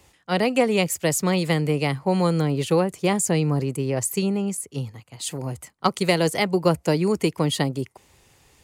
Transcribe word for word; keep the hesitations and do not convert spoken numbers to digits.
A Reggeli Express mai vendége Homonnai Zsolt, Jászai Mari díjas színész, énekes volt, akivel az E-Bugatta jótékonysági